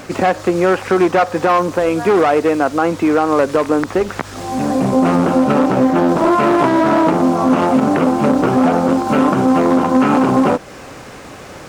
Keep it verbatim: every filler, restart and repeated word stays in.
Testing yours truly, Doctor Down, saying do ride in at ninety Ronald at Dublin six.